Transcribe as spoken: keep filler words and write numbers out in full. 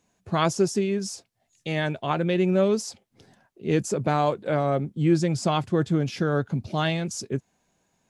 processes and automating those. It's about um, using software to ensure compliance. It's